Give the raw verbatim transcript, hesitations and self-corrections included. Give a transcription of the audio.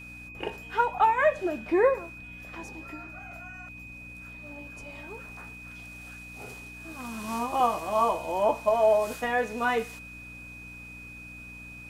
How art my girl? How's my girl? Lay down. Oh, oh, oh, oh, there's my